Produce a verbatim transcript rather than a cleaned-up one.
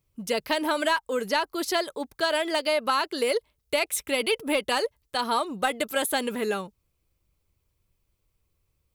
जखन हमरा ऊर्जा कुशल उपकरण लगयबाक लेल टैक्स क्रेडिट भेटल तऽ हम बड्ड प्रसन्न भेलहुँ।